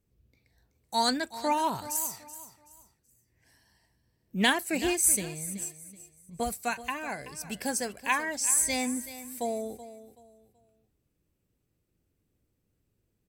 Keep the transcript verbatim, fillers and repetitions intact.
on the cross, not for his sins, but for ours, because of our sinful